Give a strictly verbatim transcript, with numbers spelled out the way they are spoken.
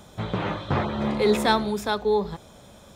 इल्सा मूसा को